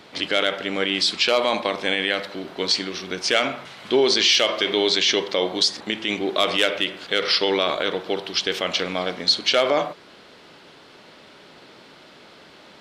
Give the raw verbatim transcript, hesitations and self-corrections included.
Implicarea primăriei Suceava în parteneriat cu Consiliul Județean. douăzeci și șapte douăzeci și opt august, meetingul aviatic Air Show la aeroportul Ștefan cel Mare din Suceava.